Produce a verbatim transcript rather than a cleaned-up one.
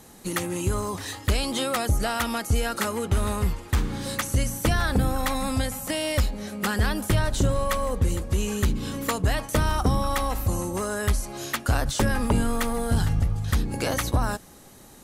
Dangerous la matia kaudon. Sisiano me say manantia cho baby. For better or for worse, catch you. Guess what?